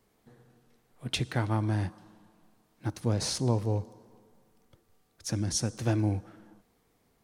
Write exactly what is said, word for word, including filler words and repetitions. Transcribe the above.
Očekáváme na tvoje slovo. Chceme se tvému